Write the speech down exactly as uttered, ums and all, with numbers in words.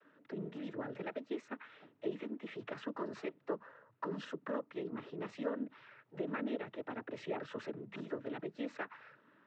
individual de la belleza e identifica su concepto con su propia imaginación, de manera que para apreciar su sentido de la belleza